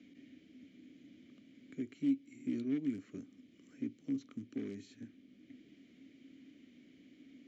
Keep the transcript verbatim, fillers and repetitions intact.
Какие иероглифы на японском поясе?